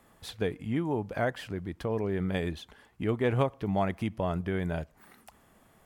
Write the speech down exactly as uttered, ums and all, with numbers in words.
that you will actually be totally amazed. You'll get hooked and want to keep on doing that.